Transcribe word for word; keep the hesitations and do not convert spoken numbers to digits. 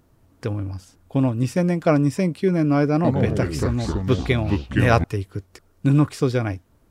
って思います。このにせんねんからにせんきゅうねんの間のベタ基礎の物件を狙っていくって、布基礎じゃない。